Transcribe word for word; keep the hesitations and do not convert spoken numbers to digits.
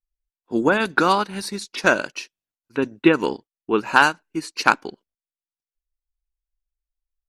Where God has his church, the devil will have his chapel.